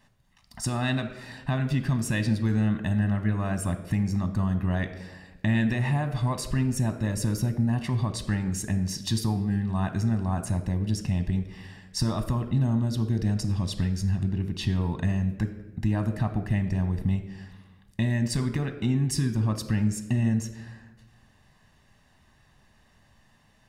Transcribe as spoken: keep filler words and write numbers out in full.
So I end up having a few conversations with them, and then I realize like things are not going great. And they have hot springs out there, so it's like natural hot springs, and it's just all moonlight. There's no lights out there. We're just camping. So I thought, you know, I might as well go down to the hot springs and have a bit of a chill. And the the other couple came down with me, and so we got into the hot springs, and